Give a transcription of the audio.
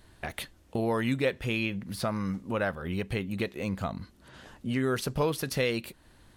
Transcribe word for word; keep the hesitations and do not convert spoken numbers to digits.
or you get paid some whatever, you get paid, you get income. You're supposed to take